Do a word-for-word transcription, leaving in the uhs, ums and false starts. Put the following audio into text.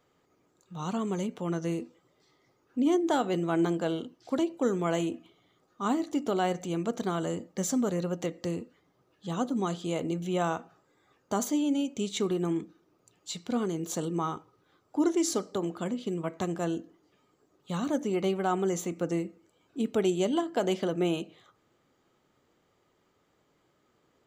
வாராமலே போனது. நியந்தாவின் வண்ணங்கள் குடைக்குள் மழை ஆயிரத்தி தொள்ளாயிரத்தி எண்பத்தி நாலு டிசம்பர் இருபத்தெட்டு. யாதுமாகிய நிவ்யா, தசையினை தீச்சுடினும் ஜிப்ரானின் செல்மா, குருதி சொட்டும் கழுகின் வட்டங்கள், யாரது இடைவிடாமல் இசைப்பது? இப்படி எல்லா கதைகளுமே